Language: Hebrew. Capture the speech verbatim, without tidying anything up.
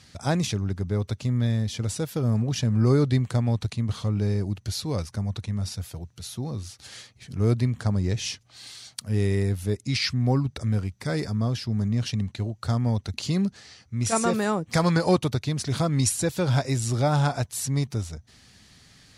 נשאלו לגבי עותקים של הספר, הם אמרו שהם לא יודעים כמה עותקים בכלל הודפסו, אז כמה עותקים מהספר הודפסו, אז לא יודעים כמה יש. ואיש מולות אמריקאי אמר שהוא מניח שנמכרו כמה עותקים. כמה מאות. כמה מאות עותקים, סליחה, מספר העזרה העצמית הזה.